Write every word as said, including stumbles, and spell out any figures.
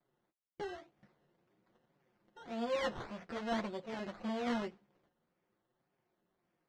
Нет, разговаривать надо со мной.